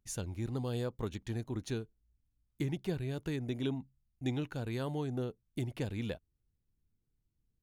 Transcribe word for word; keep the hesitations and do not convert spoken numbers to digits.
സങ്കീർണ്ണമായ പ്രൊജക്റ്റിനെക്കുറിച്ച് എനിക്കറിയാത്ത എന്തെങ്കിലും നിങ്ങൾക്കറിയാമോ എന്ന് എനിക്കറിയില്ല.